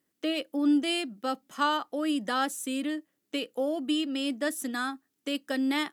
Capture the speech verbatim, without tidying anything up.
ते उं'दे बफ्फा होई दा सिर ते ओह् बी में दस्सना ते कन्नै